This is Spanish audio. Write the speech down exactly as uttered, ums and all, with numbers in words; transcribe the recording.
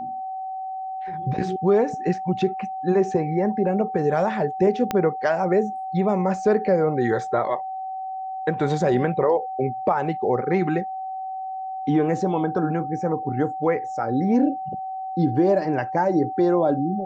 Después escuché que le seguían tirando pedradas al techo, pero cada vez iba más cerca de donde yo estaba. Entonces ahí me entró un pánico horrible y yo en ese momento lo único que se me ocurrió fue salir y ver en la calle, pero al mismo